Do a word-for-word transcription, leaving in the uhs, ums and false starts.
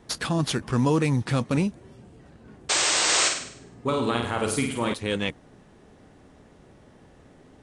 concert promoting company? Well, lad, have a seat right here, Nick.